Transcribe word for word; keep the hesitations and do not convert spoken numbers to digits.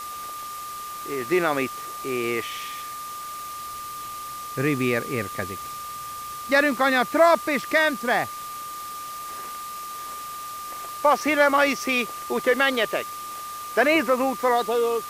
és Dinamit, és Rivier érkezik. Gyerünk anya, Trapp és Kentre! Passire Maiszi, úgyhogy menjetek! De nézd az útvonatot,